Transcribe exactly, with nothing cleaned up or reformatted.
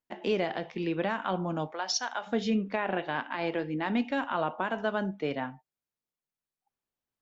era equilibrar el monoplaça afegint càrrega aerodinàmica a la part davantera.